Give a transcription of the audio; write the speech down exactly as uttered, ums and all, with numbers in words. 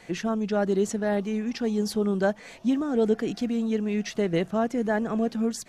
Yaşam mücadelesi verdiği üç ayın sonunda yirmi Aralık iki bin yirmi üç'te vefat eden amatör